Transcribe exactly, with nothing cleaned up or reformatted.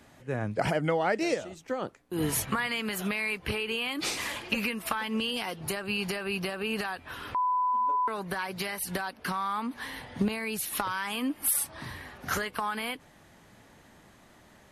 Then I have no idea. She's drunk. My name is Mary Padian. You can find me at w w w dot world digest dot com. Mary's Finds. Click on it.